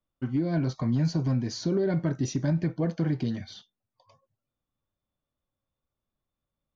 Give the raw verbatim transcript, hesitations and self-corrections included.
Volvió a los comienzos donde solo eran participantes puertorriqueños.